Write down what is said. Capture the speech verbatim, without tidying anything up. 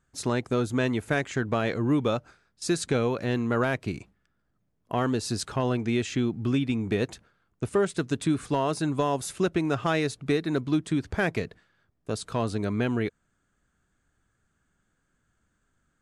like those manufactured by Aruba, Cisco, and Meraki. Armis is calling the issue bleeding bit. The first of the two flaws involves flipping the highest bit in a Bluetooth packet, thus causing a memory